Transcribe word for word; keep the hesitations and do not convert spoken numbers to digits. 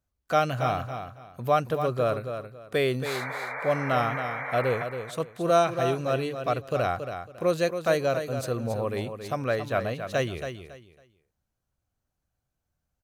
कान्हा, बांधवगढ़, पेंच, पन्ना आरो सतपुड़ा हायुंआरि पार्कफोरा project tiger ओनसोल महरै सामलाय जानाय जायो।